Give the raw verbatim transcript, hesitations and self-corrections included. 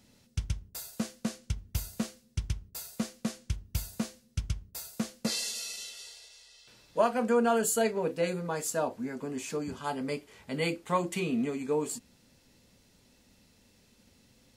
Welcome to another segment with Dave and myself. We are going to show you how to make an egg protein. You know, you go